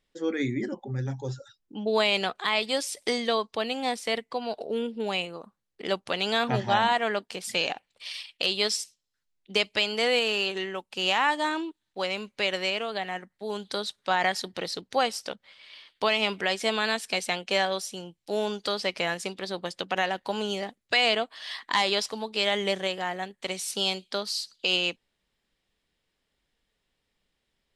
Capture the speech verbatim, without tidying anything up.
sobrevivir o comer las cosas. Bueno, a ellos lo ponen a hacer como un juego, lo ponen a Ajá. jugar o lo que sea. Ellos, depende de lo que hagan, pueden perder o ganar puntos para su presupuesto. Por ejemplo, hay semanas que se han quedado sin puntos, se quedan sin presupuesto para la comida, pero a ellos como quiera les regalan trescientos eh,